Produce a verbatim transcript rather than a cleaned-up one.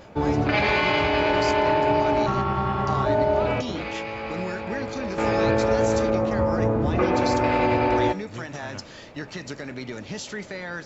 Spend money on each when we're, we're including the full age. So that's taken care of already. Why not just start with brand new printheads? Your kids are going to be doing history fairs.